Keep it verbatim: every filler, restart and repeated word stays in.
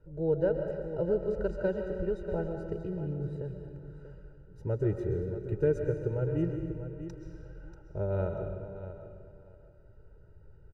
года выпуска. Расскажите плюсы, пожалуйста, и минусы. Смотрите, китайский автомобиль